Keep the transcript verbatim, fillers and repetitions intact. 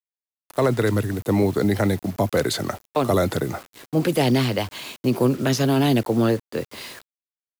kalenterimerkinnät ja muut on ihan niin kuin paperisena on. Kalenterina. Mun pitää nähdä, niin kuin mä sanon aina, kun mulle